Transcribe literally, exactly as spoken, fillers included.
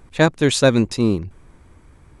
Chapter seventeen.